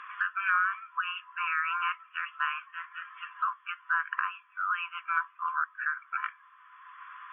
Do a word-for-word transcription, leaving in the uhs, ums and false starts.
long weight-bearing exercises is to focus on isolated muscle recruitment.